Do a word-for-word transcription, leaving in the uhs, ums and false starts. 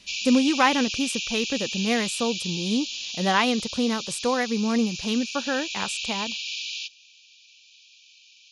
Then will you write on a piece of paper that the mare is sold to me, and that I am to clean out the store every morning in payment for her?" asked Tad.